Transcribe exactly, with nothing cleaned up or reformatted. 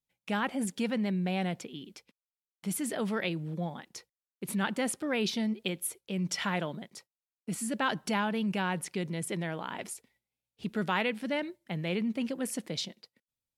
God has given them manna to eat. This is over a want. It's not desperation, it's entitlement. This is about doubting God's goodness in their lives. He provided for them, and they didn't think it was sufficient.